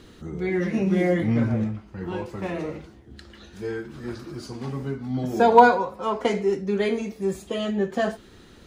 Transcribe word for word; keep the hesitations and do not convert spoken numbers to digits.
Very, very mm-hmm. good. Okay. There is, it's a little bit more. So what, okay, do they need to stand the test?